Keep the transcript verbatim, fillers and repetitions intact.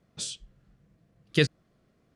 Και